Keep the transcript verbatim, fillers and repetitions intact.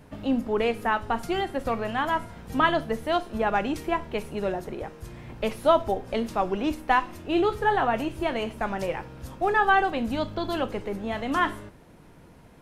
impureza, pasiones desordenadas, malos deseos y avaricia, que es idolatría. Esopo, el fabulista, ilustra la avaricia de esta manera. Un avaro vendió todo lo que tenía de más,